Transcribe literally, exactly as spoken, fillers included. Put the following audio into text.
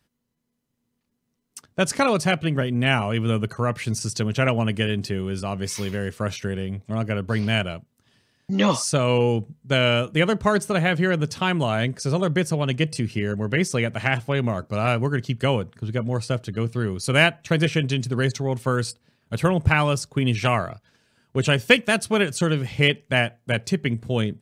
That's kind of what's happening right now, even though the corruption system, which I don't want to get into, is obviously very frustrating. We're not going to bring that up. No. So the the other parts that I have here in the timeline, because there's other bits I want to get to here, and we're basically at the halfway mark, but I, we're going to keep going because we got more stuff to go through. So that transitioned into the Race to World First, Eternal Palace, Queen Azshara, which I think that's when it sort of hit that that tipping point